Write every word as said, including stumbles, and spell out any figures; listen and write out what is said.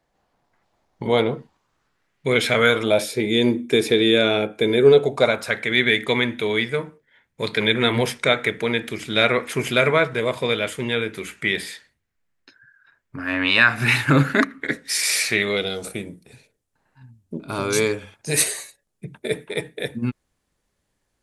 Bueno, pues a ver, la siguiente sería tener una cucaracha que vive y come en tu oído o tener una mosca que pone tus lar- sus larvas debajo de las uñas de tus pies. Madre mía, pero... Sí, bueno, en fin. A ver.